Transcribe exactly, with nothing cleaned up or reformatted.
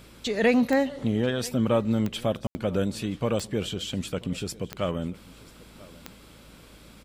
Rękę? Nie, ja jestem radnym czwartą kadencję i po raz pierwszy z czymś takim się spotkałem.